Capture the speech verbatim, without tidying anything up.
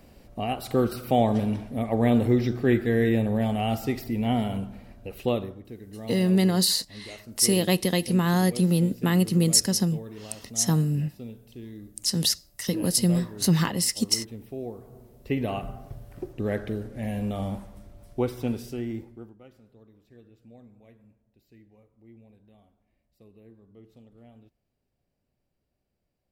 uh, outskirts of farming uh, around the Hoosier Creek area and around I sixty-nine that flooded. We took a drone. Øh, men også til rigtig, rigtig meget af de men, mange af de mennesker, som, som, som skriver til mig, som har det skidt. T DOT director and uh, West Tennessee River Basin Authority was here this morning waiting to see what we wanted done. So they were boots on the ground.